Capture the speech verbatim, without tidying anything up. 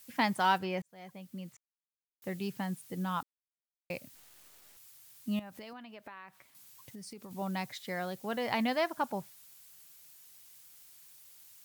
defense, obviously, I think needs their defense did not. You know, if they want to get back to the Super Bowl next year, like what? Is, I know they have a couple